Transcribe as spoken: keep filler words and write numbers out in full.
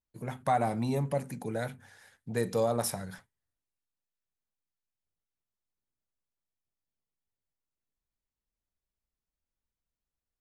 películas para mí en particular de toda la saga.